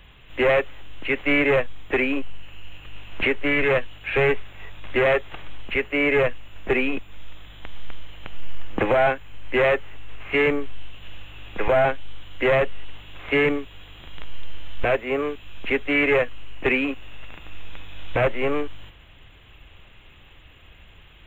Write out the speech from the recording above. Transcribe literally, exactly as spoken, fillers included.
пять, четыре, три, четыре, шесть, пять, четыре, три, два, пять, семь, два, пять, семь, один, четыре, три, один.